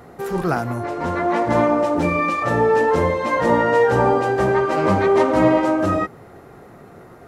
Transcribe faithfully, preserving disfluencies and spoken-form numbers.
Furlano.